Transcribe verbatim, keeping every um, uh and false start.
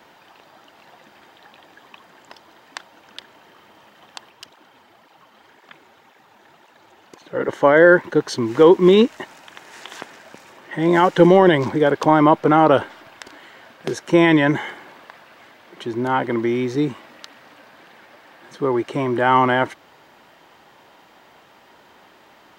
Start a fire, cook some goat meat, hang out till morning. We got to climb up and out of this canyon, which is not going to be easy. That's where we came down after